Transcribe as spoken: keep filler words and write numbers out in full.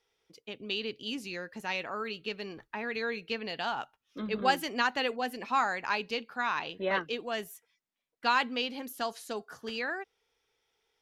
it made it easier because I had already given, I had already given it up. Mm-hmm. It wasn't, not that it wasn't hard. I did cry, yeah. but it was, God made himself so clear